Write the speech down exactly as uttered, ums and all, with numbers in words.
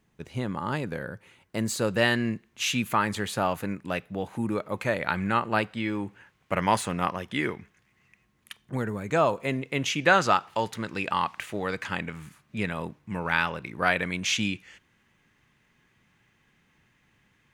with him either. And so then she finds herself in like, well, who do I, okay, I'm not like you, but I'm also not like you. Where do I go? And and she does ultimately opt for the kind of, you know, morality, right? I mean, she